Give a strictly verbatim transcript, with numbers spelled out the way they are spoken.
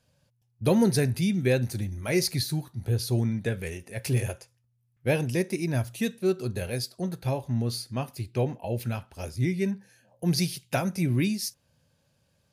Dom und sein Team werden zu den meistgesuchten Personen der Welt erklärt. Während Letty inhaftiert wird und der Rest untertauchen muss, macht sich Dom auf nach Brasilien, um sich Dante Reese,